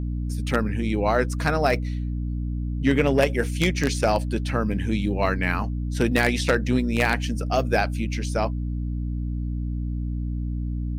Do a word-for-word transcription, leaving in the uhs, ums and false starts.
determine who you are. It's kind of like you're going to let your future self determine who you are now. So now you start doing the actions of that future self.